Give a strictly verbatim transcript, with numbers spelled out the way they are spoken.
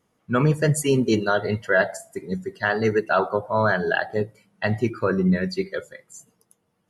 Nomifensine did not interact significantly with alcohol and lacked anticholinergic effects.